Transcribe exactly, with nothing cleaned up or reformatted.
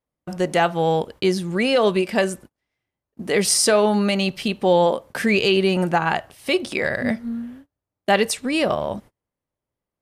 the devil is real because there's so many people creating that figure mm-hmm. that it's real.